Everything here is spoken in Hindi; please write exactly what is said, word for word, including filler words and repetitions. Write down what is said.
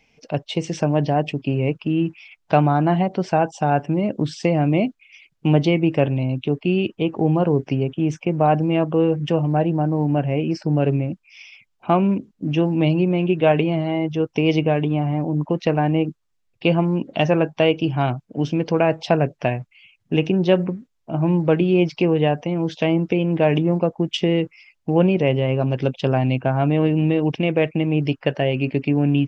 अच्छे से समझ आ चुकी है कि कमाना है तो साथ साथ में उससे हमें मजे भी करने हैं, क्योंकि एक उम्र होती है कि इसके बाद में अब जो हमारी मानो उम्र है, इस उम्र में हम जो महंगी महंगी गाड़ियां हैं, जो तेज गाड़ियां हैं, उनको चलाने के हम ऐसा लगता है कि हाँ उसमें थोड़ा अच्छा लगता है। लेकिन जब हम बड़ी एज के हो जाते हैं उस टाइम पे इन गाड़ियों का कुछ वो नहीं रह जाएगा, मतलब चलाने का हमें उनमें उठने बैठने में ही दिक्कत आएगी, क्योंकि वो नी